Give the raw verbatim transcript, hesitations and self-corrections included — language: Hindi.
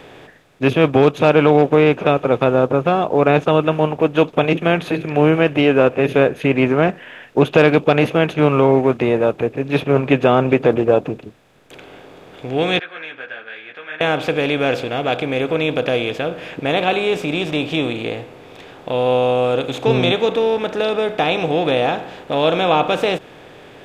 जिसमें बहुत सारे लोगों को एक साथ रखा जाता था, और ऐसा मतलब उनको जो पनिशमेंट्स इस मूवी में दिए जाते हैं, सीरीज में, उस तरह के पनिशमेंट्स भी उन लोगों को दिए जाते थे जिसमें उनकी जान भी चली जाती थी। वो मेरे को नहीं पता भाई, ये तो मैंने आपसे पहली बार सुना, बाकी मेरे को नहीं पता ये सब। मैंने खाली ये सीरीज़ देखी हुई है, और उसको मेरे को तो मतलब टाइम हो गया, और मैं वापस से